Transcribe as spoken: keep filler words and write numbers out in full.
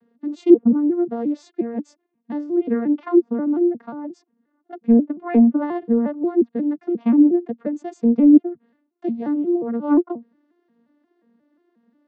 The chief among the rebellious spirits, as leader and counselor among the gods, appeared the brave lad who had once been the companion of the princess in danger, the young Lord of Arkle.